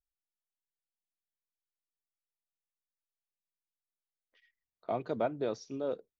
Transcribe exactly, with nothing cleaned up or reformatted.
Kanka ben de aslında